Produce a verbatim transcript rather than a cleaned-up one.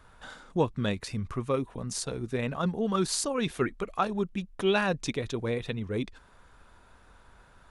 What makes him provoke one so, then? I'm almost sorry for it, but I would be glad to get away at any rate.